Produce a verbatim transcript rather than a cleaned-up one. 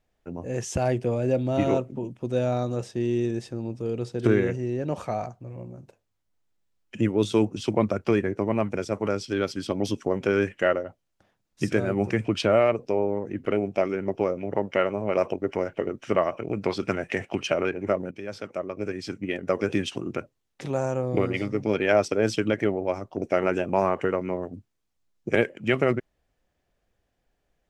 Además. Exacto, va a llamar Pero, pu- puteando así, diciendo un montón de groserías sí. y enojada normalmente. Y vos su, su contacto directo con la empresa, por decir así, somos su fuente de descarga. Y tenemos que Exacto. escuchar todo y preguntarle, no podemos rompernos, ¿verdad? Porque puedes perder tu trabajo. Entonces tenés que escuchar directamente y aceptar lo que te dice el cliente o que te insulte. Lo Claro, único que es- podrías hacer es decirle que vos vas a cortar la llamada, pero no. Eh, yo creo